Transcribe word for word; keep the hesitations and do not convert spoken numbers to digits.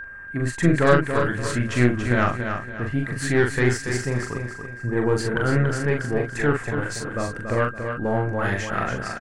It was too dark for her to see Jude without, but he could see her face distinctly, and there was an unmistakable tearfulness about the dark, long-lashed eyes.